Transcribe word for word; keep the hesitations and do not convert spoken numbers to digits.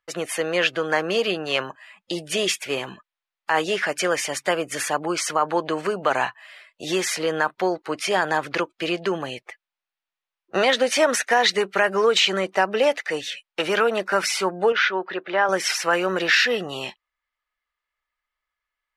разница между намерением и действием, а ей хотелось оставить за собой свободу выбора, если на полпути она вдруг передумает. Между тем, с каждой проглоченной таблеткой Вероника все больше укреплялась в своем решении.